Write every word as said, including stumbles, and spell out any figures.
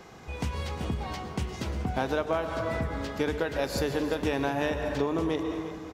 Hyderabad cricket association का कहना है दोनों में